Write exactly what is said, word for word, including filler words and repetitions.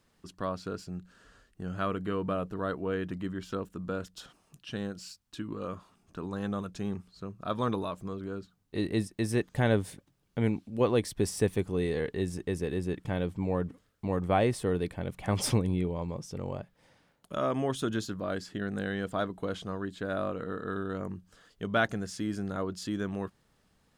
this process and, you know, how to go about it the right way to give yourself the best chance to uh, to land on a team. So I've learned a lot from those guys. Is is it kind of, I mean, what like specifically is is it? Is it kind of more more advice, or are they kind of counseling you almost in a way? Uh, more so just advice here and there. You know, if I have a question, I'll reach out. Or, or um, you know, back in the season, I would see them more